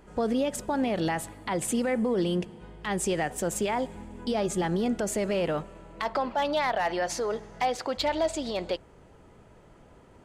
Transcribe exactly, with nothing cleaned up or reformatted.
podría exponerlas al ciberbullying, ansiedad social y aislamiento severo. Acompaña a Radio Azul a escuchar la siguiente